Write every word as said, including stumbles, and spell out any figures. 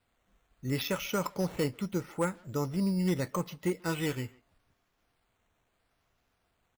Les chercheurs conseillent toutefois d'en diminuer la quantité ingérée.